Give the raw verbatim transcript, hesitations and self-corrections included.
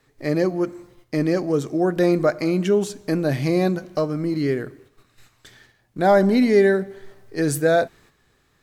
and it would and it was ordained by angels in the hand of a mediator. Now a mediator is that